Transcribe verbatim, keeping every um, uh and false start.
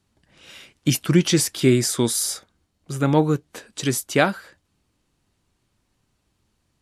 историческия Исус, за да могат чрез тях